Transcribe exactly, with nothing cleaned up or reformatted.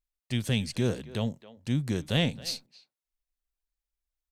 do things good. Don't do good things.